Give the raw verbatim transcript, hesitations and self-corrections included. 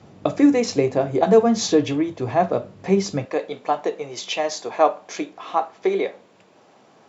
A few days later, he underwent surgery to have a pacemaker implanted in his chest to help treat heart failure.